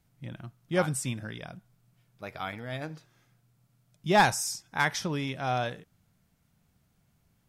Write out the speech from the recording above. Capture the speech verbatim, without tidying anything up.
You know, you haven't seen her yet. Like Ayn Rand? Yes, actually, uh,